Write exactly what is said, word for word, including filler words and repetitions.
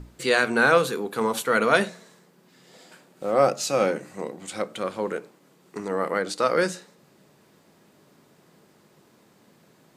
If you have nails, it will come off straight away. Alright, so what would help to hold it in the right way to start with?